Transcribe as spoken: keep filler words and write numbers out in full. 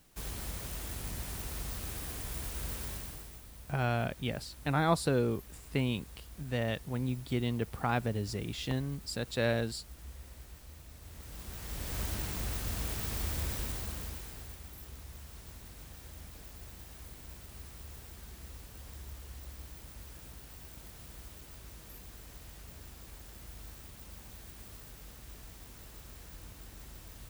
Uh, yes. And I also think that when you get into privatization, such as